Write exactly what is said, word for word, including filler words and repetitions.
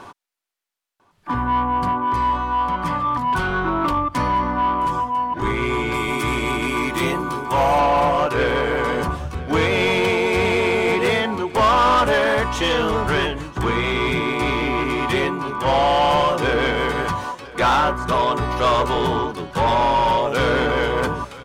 Children, wade in the water. God's gonna trouble the water.